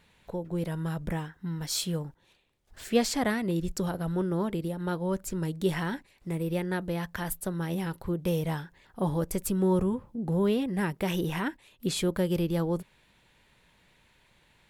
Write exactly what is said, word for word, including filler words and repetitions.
kũngũĩra mambura macio. Biacara nĩ iritũhaga mũno rĩrĩa magoti maingĩha na rĩrĩa namba ya customer yaku ndera. Oho Teti Mũru, ngũĩ na ngahĩha icũngagĩrĩria